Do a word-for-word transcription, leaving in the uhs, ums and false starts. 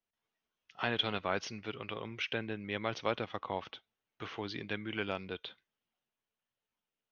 Eine Tonne Weizen wird unter Umständen mehrmals weiterverkauft, bevor sie in der Mühle landet.